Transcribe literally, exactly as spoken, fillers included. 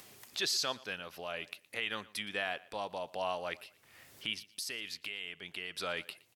just something of like, hey, don't do that, blah, blah, blah. Like he saves Gabe and Gabe's like,